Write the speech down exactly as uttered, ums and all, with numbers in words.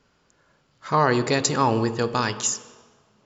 How are you getting on with your bikes?